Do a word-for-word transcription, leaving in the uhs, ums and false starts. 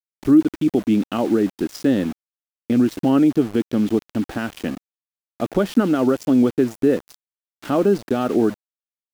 through the people being outraged at sin, and responding to victims with compassion. A question I'm now wrestling with is this: how does God or